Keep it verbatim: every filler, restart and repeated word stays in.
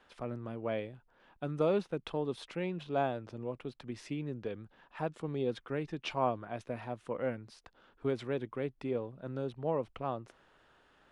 fell in my way, and those that told of strange lands and what was to be seen in them had for me as great a charm as they have for Ernst, who has read a great deal and knows more of plants.